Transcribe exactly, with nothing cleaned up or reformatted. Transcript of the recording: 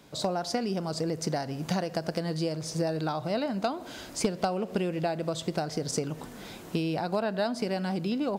solar cell e hemos eletricidade e tarek kata energia eletricidade lá ele então ser tauluk prioridade do hospital ser seluk e agora dão sirena hedili o